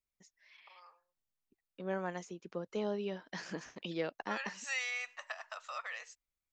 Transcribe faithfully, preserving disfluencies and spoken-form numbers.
Y mi hermana así, tipo, te odio. Y yo, ah. Pobrecita, pobrecita.